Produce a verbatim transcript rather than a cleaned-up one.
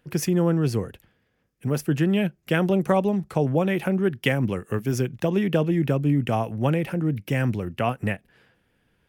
Casino and Resort. In West Virginia, gambling problem? Call one eight hundred gambler or visit w w w dot one eight hundred gambler dot net.